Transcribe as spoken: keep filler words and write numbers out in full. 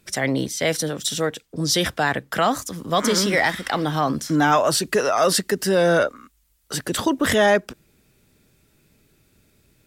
daar niet. Ze heeft een soort, een soort onzichtbare kracht. Wat is hier eigenlijk aan de hand? Nou, als ik, als ik, het, uh, als ik het goed begrijp...